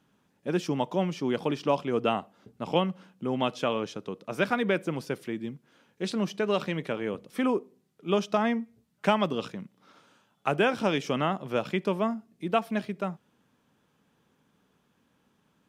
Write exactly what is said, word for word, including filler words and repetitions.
איזשהו מקום שהוא יכול לשלוח לי הודעה, נכון? לעומת שאר הרשתות. אז איך אני בעצם אוסף לידים? יש לנו שתי דרכים עיקריות, אפילו לא שתיים, כמה דרכים. הדרך הראשונה והכי טובה היא דף נחיתה.